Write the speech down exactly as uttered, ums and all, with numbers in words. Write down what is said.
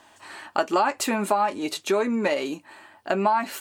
I'd like to invite you to join me and my